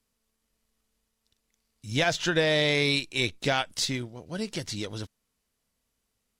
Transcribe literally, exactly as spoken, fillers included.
Yesterday, it got to, what did it get to yet? Was it